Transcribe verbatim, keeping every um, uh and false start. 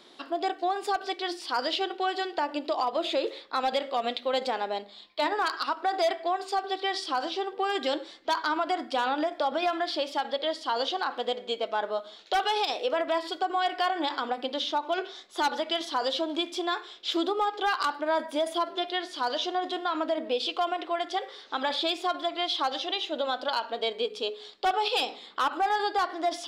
আপনাদের কোন সাবজেক্টের সাজেশন প্রয়োজন তা কিন্তু অবশ্যই আমাদের কমেন্ট করে জানাবেন, কেননা আপনাদের কোন সাবজেক্টের সাজেশন প্রয়োজন তা আমাদের জানালে তবেই আমরা সেই সাবজেক্টের সাজেশন আপনাদের দিতে পারবো। তবে হ্যাঁ, এবার ব্যস্ততাময়ের কারণে আমরা কিন্তু সকল সাবজেক্টের সাজেশন দিচ্ছি না, শুধুমাত্র আপনারা যে সাবজেক্টের সাজেশনের জন্য আমাদের বেশি কমেন্ট করেছেন আমরা সেই সাবজেক্টের সাজেশনই শুধুমাত্র আপনাদের দিচ্ছি। তবে হ্যাঁ, আপনারা যদি আপনাদের